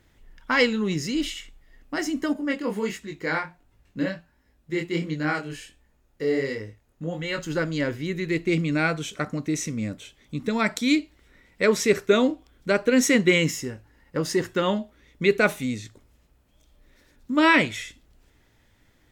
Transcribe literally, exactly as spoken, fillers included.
Ah, ele não existe? Mas então como é que eu vou explicar, né, determinados é, momentos da minha vida e determinados acontecimentos? Então aqui é o sertão da transcendência, é o sertão metafísico. Mas